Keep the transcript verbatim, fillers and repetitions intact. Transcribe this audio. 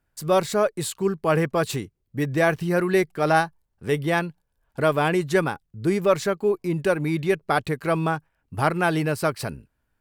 वर्ष स्कुल पढेपछि विद्यार्थीहरूले कला, विज्ञान र वाणिज्यमा दुई वर्षको इन्टरमिडिएट पाठ्यक्रममा भर्ना लिन सक्छन्।